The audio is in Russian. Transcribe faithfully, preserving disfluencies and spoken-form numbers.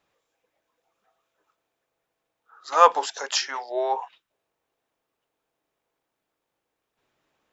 запуска чего